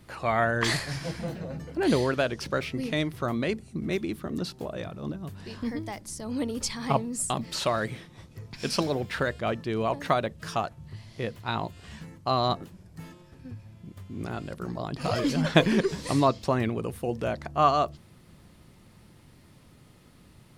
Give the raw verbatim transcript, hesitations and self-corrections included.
card. I don't know where that expression we, came from. Maybe maybe from this play. I don't know. We've heard that so many times. I'm, I'm sorry. It's a little trick I do. I'll try to cut it out. Uh, nah, never mind. I, I'm not playing with a full deck. Uh,